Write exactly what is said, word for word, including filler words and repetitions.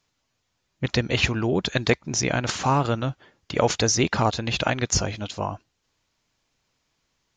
Mit dem Echolot entdeckten sie eine Fahrrinne, die auf der Seekarte nicht eingezeichnet war.